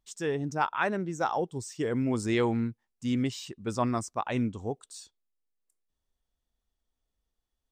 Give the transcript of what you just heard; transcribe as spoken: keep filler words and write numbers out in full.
hinter einem dieser Autos hier im Museum, die mich besonders beeindruckt.